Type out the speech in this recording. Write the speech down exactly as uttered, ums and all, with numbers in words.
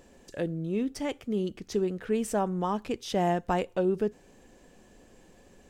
a new technique to increase our market share by over